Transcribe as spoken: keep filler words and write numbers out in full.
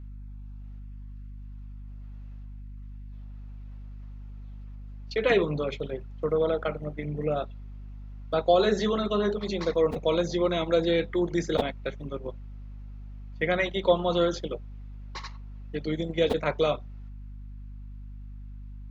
সেটাই বন্ধু, আসলে ছোটবেলার কাটানো দিনগুলা বা কলেজ জীবনের কথাই তুমি চিন্তা করো না, কলেজ জীবনে আমরা যে ট্যুর দিছিলাম একটা সুন্দরবন, সেখানে কি কম মজা হয়েছিল? যে দুই দিন গিয়ে যে থাকলাম।